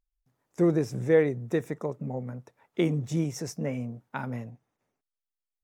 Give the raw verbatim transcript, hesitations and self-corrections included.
through this very difficult moment. In Jesus' name, amen.